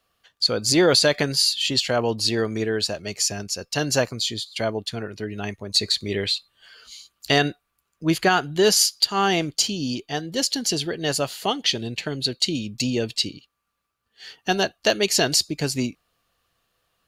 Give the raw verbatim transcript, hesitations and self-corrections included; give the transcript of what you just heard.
So at zero seconds, she's traveled zero meters. That makes sense. At ten seconds, she's traveled two hundred thirty-nine point six meters. And we've got this time t, and distance is written as a function in terms of t, d of t. And that, that makes sense because the